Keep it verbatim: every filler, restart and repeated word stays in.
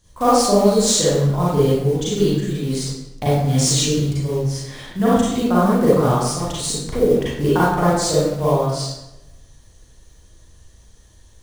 Crosswords shown are therefore to be introduced at necessary intervals, not to divide the grass but to support the upright stone bars.